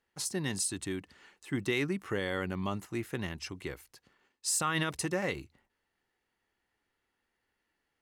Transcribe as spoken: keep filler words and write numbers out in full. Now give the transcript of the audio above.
Boston Institute through daily prayer and a monthly financial gift. Sign up today